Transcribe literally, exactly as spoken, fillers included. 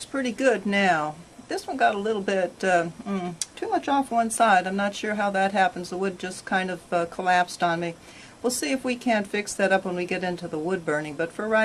It's pretty good now. This one got a little bit uh, mm, too much off one side. I'm not sure how that happens. The wood just kind of uh, collapsed on me. We'll see if we can't fix that up when we get into the wood burning, but for right